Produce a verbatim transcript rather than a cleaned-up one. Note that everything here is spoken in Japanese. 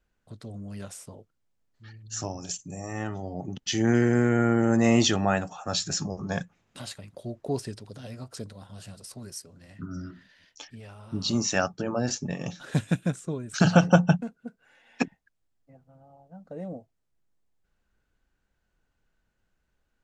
ことを思い出すと。うん、そうですね。もうじゅうねん以上前の話ですもんね。確かに高校生とか大学生とかの話になるとそうですよね。いやうん。人生あっという間ですね。ーそうですね。いやーなんかでも、